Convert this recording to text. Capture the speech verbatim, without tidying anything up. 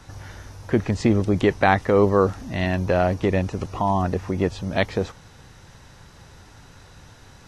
could conceivably get back over and uh, get into the pond if we get some excess